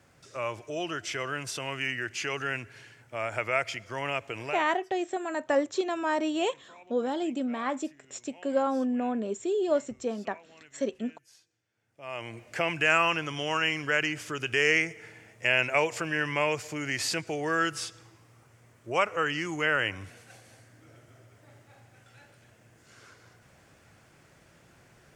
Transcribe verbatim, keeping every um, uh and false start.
of older children. Some of you, your children uh, have actually grown up and left. Characterise మన తల్చిన మారియే ఓవేళ ఇది magic stick గా ఉన్నోనేసి యోసిచేంట. సరే um come down in the morning ready for the day and out from your mouth flew these simple words, what are you wearing?